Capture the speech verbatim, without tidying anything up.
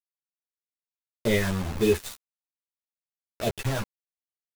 And this attempt